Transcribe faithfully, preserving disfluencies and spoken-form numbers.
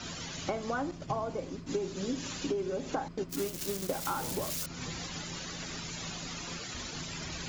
And once all that is ready, they will start to bring in the artwork.